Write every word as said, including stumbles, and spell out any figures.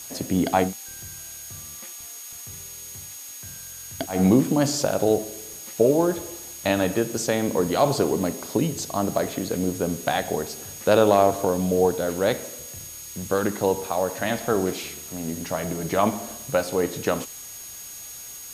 To be, I, I moved my saddle forward, and I did the same, or the opposite, with my cleats on the bike shoes. I moved them backwards. That allowed for a more direct vertical power transfer, which, I mean, you can try and do a jump. The best way to jump